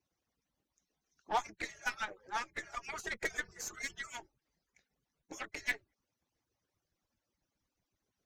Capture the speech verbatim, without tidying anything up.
aunque la, aunque la música es mi sueño, porque